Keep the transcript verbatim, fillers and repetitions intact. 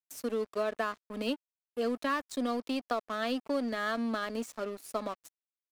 सुरु गर्दा हुने एउटा चुनौती तपाईँको नाम मानिसहरू समक्ष